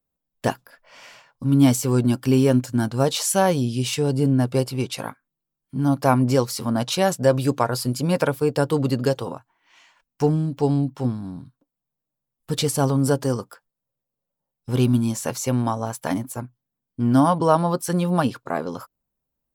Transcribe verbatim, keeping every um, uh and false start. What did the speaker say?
Так, у меня сегодня клиент на два часа и еще один на пять вечера. Но там дел всего на час, добью пару сантиметров, и тату будет готово. Пум-пум-пум. Почесал он затылок. Времени совсем мало останется, но обламываться не в моих правилах.